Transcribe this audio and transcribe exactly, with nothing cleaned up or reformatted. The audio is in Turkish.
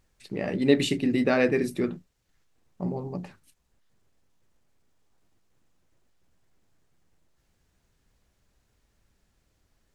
Yani yine bir şekilde idare ederiz diyordum. Ama olmadı.